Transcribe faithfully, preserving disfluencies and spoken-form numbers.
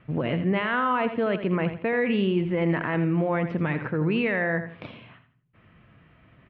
with. Now I feel like in my thirties and I'm more into my career,